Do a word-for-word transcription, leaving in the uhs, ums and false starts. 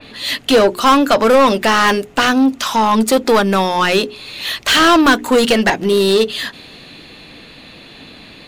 เกี่ยวข้องกับเรื่องของการตั้งท้องเจ้าตัวน้อยถ้ามาคุยกันแบบนี้